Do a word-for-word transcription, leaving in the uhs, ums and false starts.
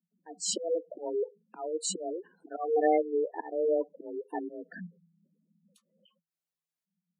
achiel kuom auchiel romre gi ariyo kuom adek.